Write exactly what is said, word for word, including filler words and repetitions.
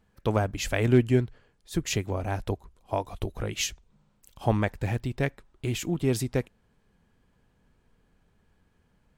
tovább is fejlődjön, szükség van rátok, hallgatókra is. Ha megtehetitek, és úgy érzitek,